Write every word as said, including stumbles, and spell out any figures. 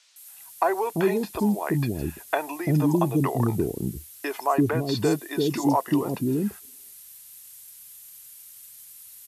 I will paint them white and leave them unadorned. If my bedstead is too opulent,